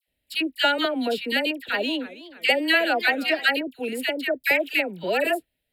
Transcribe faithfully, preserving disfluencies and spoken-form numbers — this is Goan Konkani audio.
जी कामां मशिनांनी खाली तेन्ना लोकांचे आनी पुलिसांचे पेटले भर